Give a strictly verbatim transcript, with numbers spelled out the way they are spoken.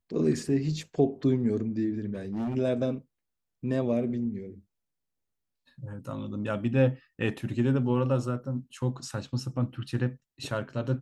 Dolayısıyla hiç pop duymuyorum diyebilirim yani. Yenilerden ne var bilmiyorum. Evet, anladım. Ya bir de e, Türkiye'de de bu aralar zaten çok saçma sapan Türkçe rap şarkılarda